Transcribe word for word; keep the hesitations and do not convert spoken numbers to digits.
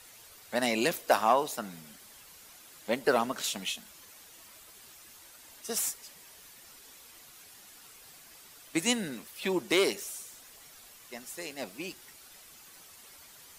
when I left the house and went to Ramakrishna Mission, just within few days, you can say in a week,